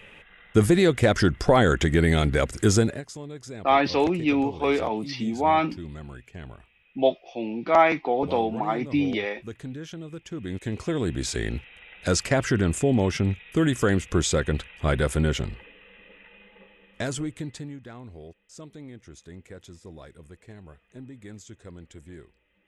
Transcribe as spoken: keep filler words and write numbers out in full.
The video captured prior to getting on depth is an excellent example. 大嫂要去牛池灣木紅街嗰度買啲嘢。The condition of the tubing can clearly be seen, as captured in full motion, thirty frames per second, high definition. As we continue downhole, something interesting catches the light of the camera and begins to come into view.